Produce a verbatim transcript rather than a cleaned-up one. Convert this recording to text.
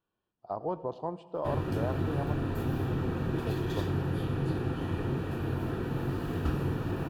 Агууд болгоомжтой орон байгалийн ямар